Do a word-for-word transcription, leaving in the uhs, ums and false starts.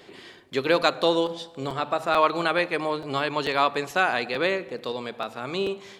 Yo creo que a todos nos ha pasado alguna vez que hemos, nos hemos llegado a pensar, hay que ver que todo me pasa a mí,